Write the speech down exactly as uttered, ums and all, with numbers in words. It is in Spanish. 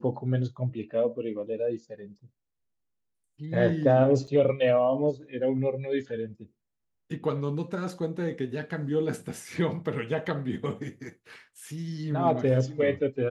poco menos complicado, pero igual era diferente. Cada, cada Y, vez que horneábamos era un horno diferente. y cuando no te das cuenta de que ya cambió la estación, pero ya cambió. Sí, me No, te das imagino. cuenta, te